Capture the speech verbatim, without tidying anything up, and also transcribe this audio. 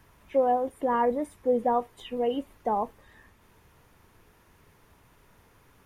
Trail's largest preserved race dog.